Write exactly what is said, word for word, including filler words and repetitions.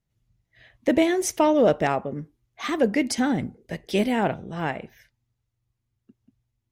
The band's follow-up album, Have a Good Time, But Get Out Alive!